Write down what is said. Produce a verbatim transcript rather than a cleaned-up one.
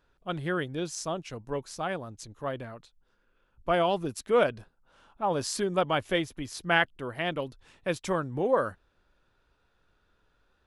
On hearing this, Sancho broke silence and cried out, "By all that's good, I'll as soon let my face be smacked or handled as turn Moor."